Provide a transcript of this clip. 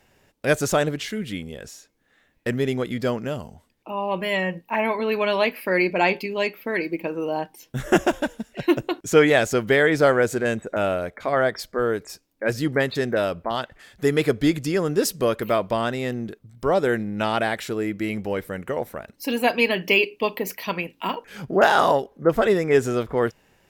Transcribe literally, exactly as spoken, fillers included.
That's a sign of a true genius, admitting what you don't know. Oh, man, I don't really want to like Ferdy, but I do like Ferdy because of that. So, yeah, so Barry's our resident uh, car expert. As you mentioned, uh, Bon- they make a big deal in this book about Bonnie and brother not actually being boyfriend-girlfriend. So does that mean a date book is coming up? Well, the funny thing is, is of course,